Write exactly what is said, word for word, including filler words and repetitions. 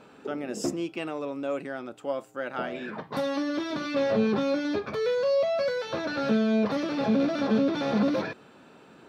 So I'm going to sneak in a little note here on the twelfth fret high E.